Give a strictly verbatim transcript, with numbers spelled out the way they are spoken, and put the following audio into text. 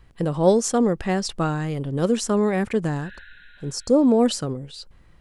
And a whole summer passed by, and another summer after that, and still more summers.